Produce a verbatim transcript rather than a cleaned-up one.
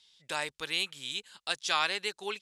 डायपरें गी अचारै दे कोल